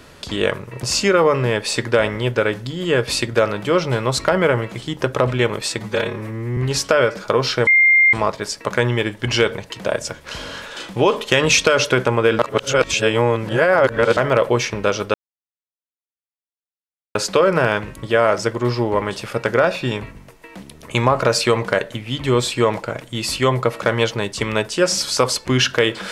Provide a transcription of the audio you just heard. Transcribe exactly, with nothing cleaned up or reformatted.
Сированные, всегда недорогие, всегда надежные, но с камерами какие-то проблемы всегда. Не ставят хорошие матрицы, по крайней мере в бюджетных китайцах. Вот, я не считаю, что эта модель я, камера очень даже достойная. Я загружу вам эти фотографии. И макросъемка, и видеосъемка, и съемка в кромежной темноте со вспышкой.